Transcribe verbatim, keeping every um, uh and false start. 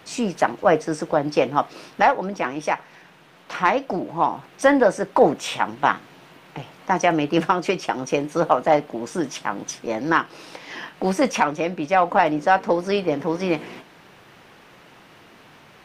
续涨外资是关键哈。来，我们讲一下台股哈，真的是够强吧？哎，大家没地方去抢钱，只好在股市抢钱呐、啊。股市抢钱比较快，你只要投资一点，投资一点。